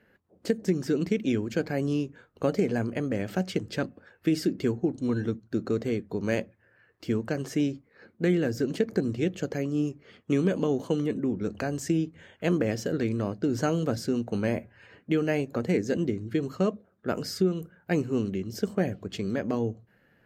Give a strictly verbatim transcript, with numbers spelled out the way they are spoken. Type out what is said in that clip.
Chất dinh dưỡng thiết yếu cho thai nhi có thể làm em bé phát triển chậm vì sự thiếu hụt nguồn lực từ cơ thể của mẹ. Thiếu canxi. Đây là dưỡng chất cần thiết cho thai nhi. Nếu mẹ bầu không nhận đủ lượng canxi, em bé sẽ lấy nó từ răng và xương của mẹ. Điều này có thể dẫn đến viêm khớp, loãng xương, ảnh hưởng đến sức khỏe của chính mẹ bầu.